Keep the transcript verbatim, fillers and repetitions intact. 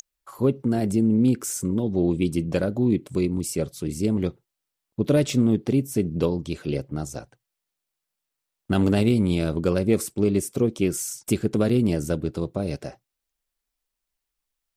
хоть на один миг снова увидеть дорогую твоему сердцу землю, утраченную тридцать долгих лет назад. На мгновение в голове всплыли строки стихотворения забытого поэта.